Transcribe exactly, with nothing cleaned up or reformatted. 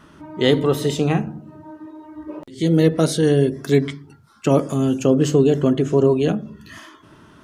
यही प्रोसेसिंग है। देखिए मेरे पास क्रेडिट चौबीस हो गया, ट्वेंटी फोर हो गया।